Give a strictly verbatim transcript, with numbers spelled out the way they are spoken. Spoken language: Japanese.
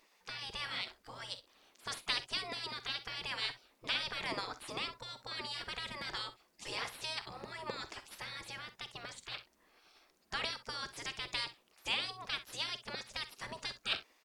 タイではごい。そして県内の大会ではライバルの知念高校に敗れるなど悔しい思いもたくさん味わってきました。努力を続けて全員が強い気持ちで掴み取って